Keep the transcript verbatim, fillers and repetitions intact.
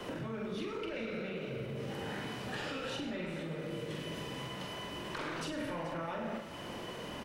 The woman you gave me. She made me do it. It's your fault, God.